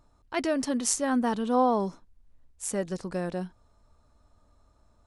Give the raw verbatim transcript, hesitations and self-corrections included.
I don't understand that at all, said little Gerda.